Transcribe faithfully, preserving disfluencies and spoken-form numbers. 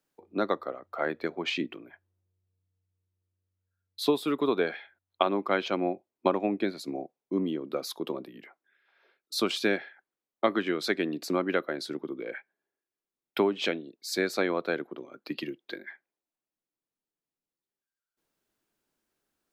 中から変えてほしいとね。そうすることで、あの会社もマルホン建設も海を出すことができる。そして悪事を世間につまびらかにすることで、当事者に制裁を与えることができるってね。